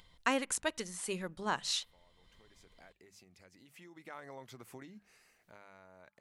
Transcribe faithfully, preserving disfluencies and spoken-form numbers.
I had expected to see her blush. Or tweet us at S N Tassie. If you'll be going along to the footy, uh,